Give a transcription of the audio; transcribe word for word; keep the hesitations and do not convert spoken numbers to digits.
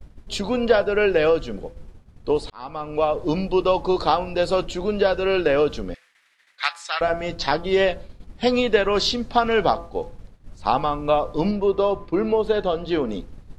죽은 자들을 내어주고 또 사망과 음부도 그 가운데서 죽은 자들을 내어주매 각 사람이 자기의 행위대로 심판을 받고 사망과 음부도 불못에 던지우니